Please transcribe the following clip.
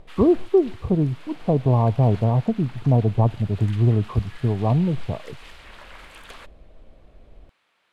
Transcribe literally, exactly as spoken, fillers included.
Bruce was pretty, would say blasé, but I think he just made a judgment that he really couldn't still run the show.